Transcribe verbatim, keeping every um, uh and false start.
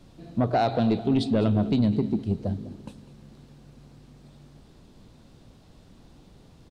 maka akan ditulis dalam hatinya titik hitam.